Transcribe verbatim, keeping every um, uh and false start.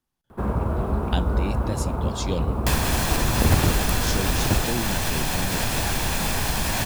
Ante esta situación, solicitó una reunión.